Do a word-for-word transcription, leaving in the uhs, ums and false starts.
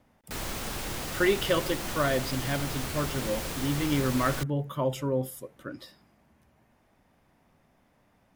Pre-Celtic tribes inhabited Portugal, leaving a remarkable cultural footprint.